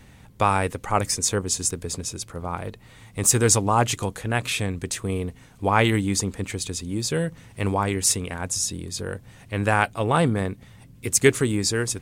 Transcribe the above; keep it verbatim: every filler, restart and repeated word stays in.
by the products and services that businesses provide. And so there's a logical connection between why you're using Pinterest as a user and why you're seeing ads as a user. And that alignment, it's good for users,